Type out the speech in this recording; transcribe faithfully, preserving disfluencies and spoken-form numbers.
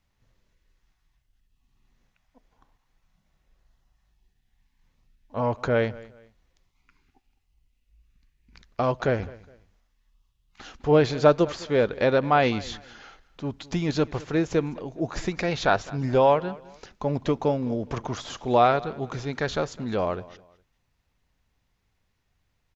Ok, ok. Pois, já estou a perceber. Era mais. Tu, tu tinhas a preferência, o que se encaixasse melhor com o teu, com o percurso escolar, o que se encaixasse melhor.